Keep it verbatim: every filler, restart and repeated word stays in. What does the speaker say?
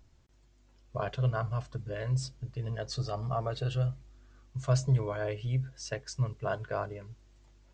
Weitere namhafte Bands, mit denen er zusammenarbeitete, umfassten Uriah Heep, Saxon und Blind Guardian.